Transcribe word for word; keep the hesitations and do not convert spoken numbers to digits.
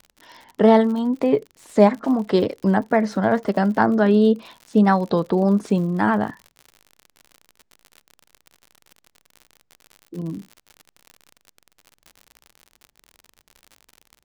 realmente sea como que una persona lo esté cantando ahí sin autotune, sin nada. Mm.